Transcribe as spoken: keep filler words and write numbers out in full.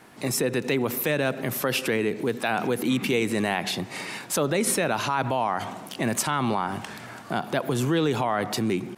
and said that they were fed up and frustrated with, uh, with E P A's inaction. So they set a high bar and a timeline uh, that was really hard to meet.